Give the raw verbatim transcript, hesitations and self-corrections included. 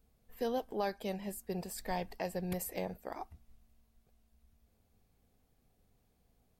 Philip Larkin has been described as a misanthrope.